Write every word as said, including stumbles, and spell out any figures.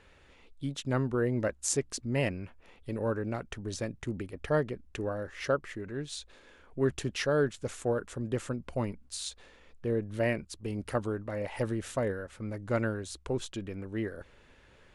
each numbering but six men, in order not to present too big a target to our sharpshooters, were to charge the fort from different points, their advance being covered by a heavy fire from the gunners posted in the rear.